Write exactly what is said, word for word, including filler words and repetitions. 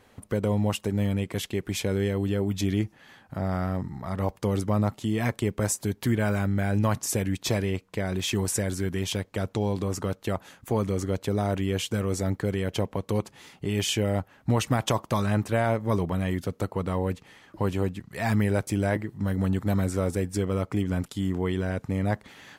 Például most egy nagyon ékes képviselője, ugye Ujiri a Raptorsban, aki elképesztő türelemmel, nagyszerű cserékkel és jó szerződésekkel toldozgatja, foldozgatja Lowry és DeRozan köré a csapatot, és most már csak talentre valóban eljutottak oda, hogy, hogy, hogy elméletileg, meg mondjuk nem ezzel az egyzővel a Cleveland kihívói lehetnének.